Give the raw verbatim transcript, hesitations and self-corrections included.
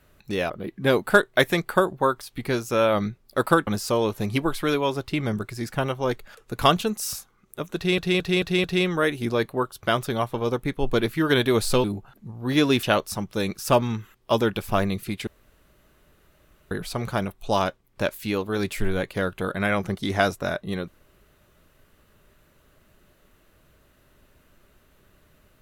Yeah. No, Kurt, I think Kurt works because, um, or Kurt on his solo thing, he works really well as a team member because he's kind of like the conscience of the team, team, team, team, team, right? He like works bouncing off of other people. But if you were going to do a solo, really shout something, some other defining feature or some kind of plot that feel really true to that character. And I don't think he has that, you know.